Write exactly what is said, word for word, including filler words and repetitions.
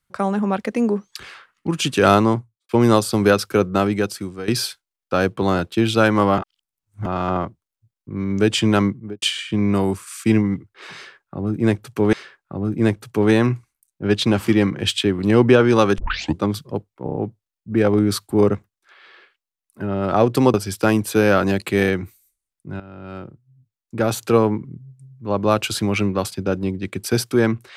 lokálneho marketingu? Určite áno. Spomínal som viackrát navigáciu Waze. Tá je podľa mňa tiež zaujímavá. A väčšina, väčšinou firm, alebo inak to poviem, alebo inak to poviem, väčšina firiem ešte ju neobjavila, väčšinou tam objavujú skôr uh, automotacie stanice a nejaké uh, gastro, blabla, čo si môžem vlastne dať niekde, keď cestujem.